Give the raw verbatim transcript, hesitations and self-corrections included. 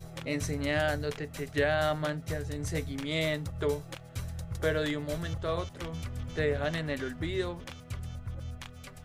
enseñándote, te llaman, te hacen seguimiento, pero de un momento a otro te dejan en el olvido